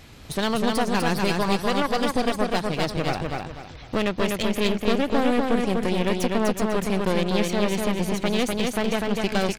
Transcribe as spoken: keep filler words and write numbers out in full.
Tenemos muchas ganas de conocerlo con este reportaje que has preparado. Bueno, pues entre el cuatro coma nueve por ciento y el ocho coma ocho por ciento de niños y adolescentes españoles están diagnosticados